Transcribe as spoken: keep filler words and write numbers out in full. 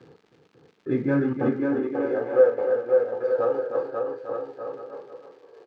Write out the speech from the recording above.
égal, égal, égal, égal, égal,